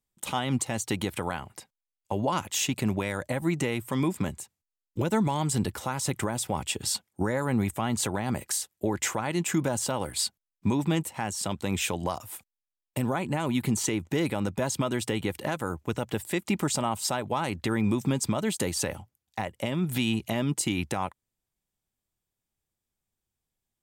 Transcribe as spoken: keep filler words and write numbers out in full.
time-tested gift around. A watch she can wear every day for movement. Whether mom's into classic dress watches, rare and refined ceramics, or tried and true bestsellers, Movement has something she'll love. And right now you can save big on the best Mother's Day gift ever with up to fifty percent off site-wide during Movement's Mother's Day sale at M V M T dot com.